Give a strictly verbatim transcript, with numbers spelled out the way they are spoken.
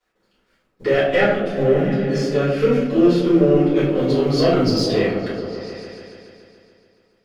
Der Erdmond ist der fünftgrößte Mond in unserem Sonnensystem.